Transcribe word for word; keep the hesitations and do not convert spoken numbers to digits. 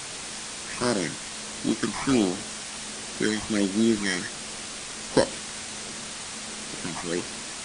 pattern. You can see there is my user hook, essentially.